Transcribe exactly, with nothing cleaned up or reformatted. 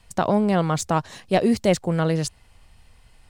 ongelmasta ja yhteiskunnallisesta